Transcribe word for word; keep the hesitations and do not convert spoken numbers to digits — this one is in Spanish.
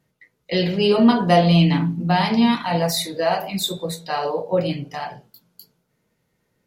El río Magdalena baña a la ciudad en su costado oriental.